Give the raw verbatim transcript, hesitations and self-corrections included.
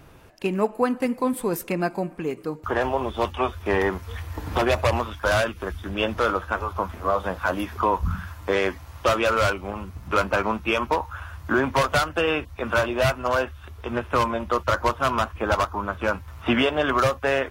que no cuenten con su esquema completo. Creemos nosotros que todavía podemos esperar el crecimiento de los casos confirmados en Jalisco eh, todavía algún, durante algún tiempo. Lo importante en realidad no es en este momento otra cosa más que la vacunación. Si bien el brote